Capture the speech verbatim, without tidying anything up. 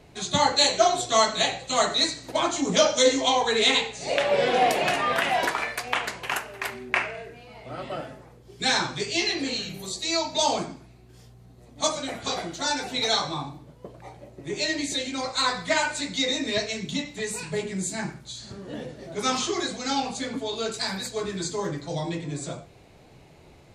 To start that, don't start that, start this. Why don't you help where you already at? Now, the enemy was still blowing, huffing and puffing, trying to figure it out, Mama. The enemy said, you know what, I got to get in there and get this bacon sandwich. Because I'm sure this went on, Tim, for a little time. This wasn't in the story, Nicole. I'm making this up.